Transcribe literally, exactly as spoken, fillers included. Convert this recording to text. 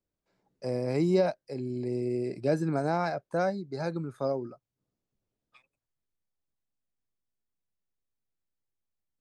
آه، هي اللي جهاز المناعة بتاعي بيهاجم الفراولة.